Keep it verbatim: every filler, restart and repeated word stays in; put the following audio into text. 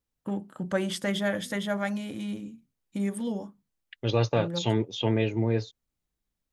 que, o que o país esteja, esteja bem e, e evolua. Mas lá É está, melhor. são, são mesmo esses